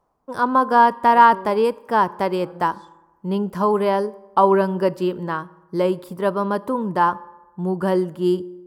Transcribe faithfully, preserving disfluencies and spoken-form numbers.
ꯏꯪ ꯑꯃꯒ ꯇꯔꯥꯇꯔꯦꯠꯀ ꯇꯔꯦꯠꯇ ꯅꯤꯡꯊꯧꯔꯦꯜ ꯑꯧꯔꯪꯒꯖꯦꯕꯅ ꯂꯩꯈꯤꯗ꯭ꯔꯕ ꯃꯇꯨꯡꯗ ꯃꯨꯘꯜꯒꯤ